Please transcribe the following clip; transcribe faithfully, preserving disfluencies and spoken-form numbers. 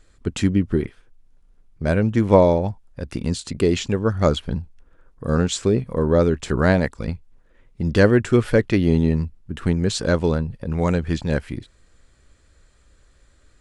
But to be brief, Madame Duval, at the instigation of her husband, earnestly, or rather tyrannically, endeavored to effect a union between Miss Evelyn and one of his nephews.